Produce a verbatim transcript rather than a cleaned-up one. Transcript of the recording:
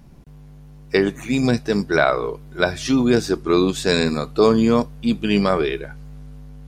El clima es templado, las lluvias se producen en otoño y primavera.